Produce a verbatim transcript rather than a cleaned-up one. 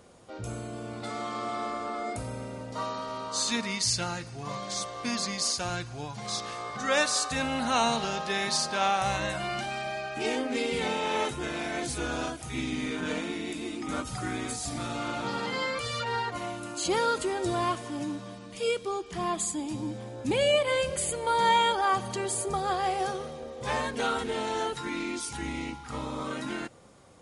City sidewalks, busy sidewalks, dressed in holiday style. In the air there's a feeling of Christmas. Children laughing, people passing, meeting smile after smile. And on every street corner